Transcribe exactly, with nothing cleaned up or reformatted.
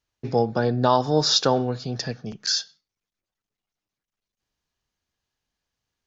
Enabled by novel stoneworking techniques.